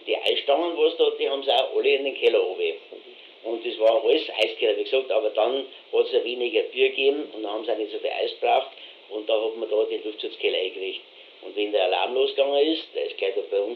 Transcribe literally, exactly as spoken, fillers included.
Die Eisstangen, was da, die haben sie auch alle in den Keller oben. Und das war alles Eiskeller, wie gesagt, aber dann hat es ja weniger Bier gegeben und dann haben sie auch nicht so viel Eis gebraucht und da hat man da den Luftschutzkeller eingerichtet. Und wenn der Alarm losgegangen ist, der ist gleich da bei uns